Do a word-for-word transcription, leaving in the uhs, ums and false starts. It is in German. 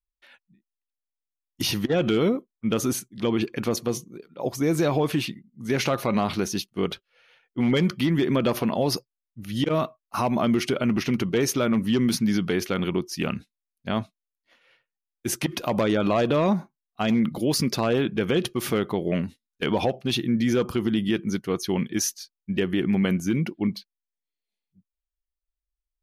Ich werde, und das ist, glaube ich, etwas, was auch sehr, sehr häufig sehr stark vernachlässigt wird. Im Moment gehen wir immer davon aus, wir haben eine bestimmte Baseline und wir müssen diese Baseline reduzieren. Ja. Es gibt aber ja leider einen großen Teil der Weltbevölkerung, der überhaupt nicht in dieser privilegierten Situation ist, in der wir im Moment sind. Und